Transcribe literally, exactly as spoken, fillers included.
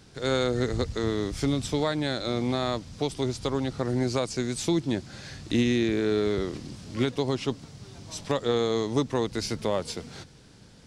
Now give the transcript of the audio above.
Фінансування на послуги сторонніх організацій відсутнє, і для того, щоб виправити ситуацію.